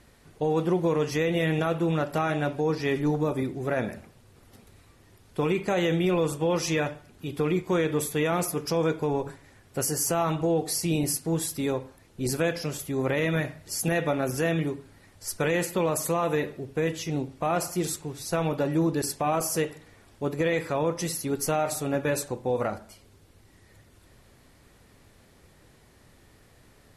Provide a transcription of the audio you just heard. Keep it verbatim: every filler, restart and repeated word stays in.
Ovo drugo rođenje je nadumna tajna Božje ljubavi u vremenu. Tolika je milost Božja i toliko je dostojanstvo čovekovo da se sam Bog Sin spustio iz večnosti u vreme, s neba na zemlju, s prestola slave u pećinu pastirsku, samo da ljude spase, od greha očisti i u carstvo nebesko povrati.